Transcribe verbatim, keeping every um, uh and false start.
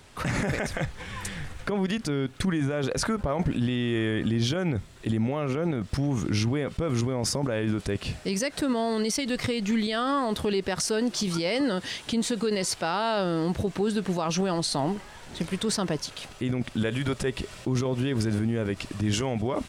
quoi, en fait. Quand vous dites euh, tous les âges, est-ce que par exemple les, les jeunes et les moins jeunes peuvent jouer, peuvent jouer ensemble à la ludothèque ? Exactement, on essaye de créer du lien entre les personnes qui viennent, qui ne se connaissent pas, euh, on propose de pouvoir jouer ensemble. C'est plutôt sympathique. Et donc la ludothèque, aujourd'hui, vous êtes venu avec des jeux en bois.